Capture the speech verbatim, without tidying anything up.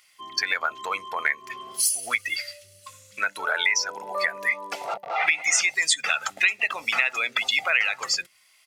se levantó imponente. Wittig, naturaleza burbujeante. veintisiete en ciudad, treinta combinado M P G para el Accord